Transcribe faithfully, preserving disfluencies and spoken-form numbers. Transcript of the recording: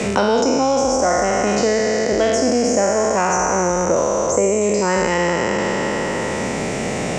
A multi-call is a start time feature that lets you do several tasks in one go, saving you time and money.